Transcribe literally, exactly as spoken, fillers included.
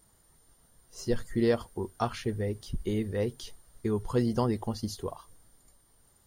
Circulaire aux archevêques et évêques et aux présidents des consistoires.